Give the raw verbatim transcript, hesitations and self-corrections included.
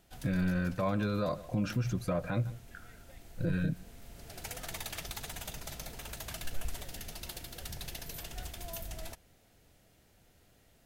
Ee, daha önce de konuşmuştuk zaten. Ee,